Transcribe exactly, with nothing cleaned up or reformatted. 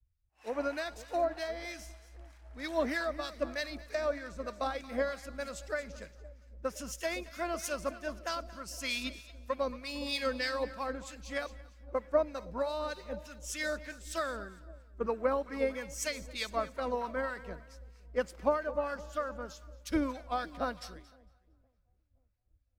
Over the next four days, we will hear about the many failures of the Biden-Harris administration. The sustained criticism does not proceed from a mean or narrow partisanship, but from the broad and sincere concern for the well-being and safety of our fellow Americans. It's part of our service to our country.